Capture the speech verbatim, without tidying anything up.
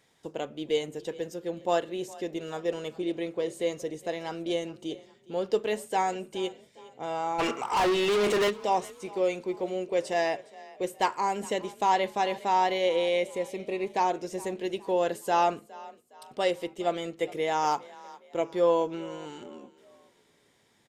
sopravvivenza, cioè penso che un po' il rischio di non avere un equilibrio in quel senso, di stare in ambienti molto pressanti, eh, al limite del tossico, in cui comunque c'è questa ansia di fare, fare, fare e si è sempre in ritardo, si è sempre di corsa, poi effettivamente crea proprio mh,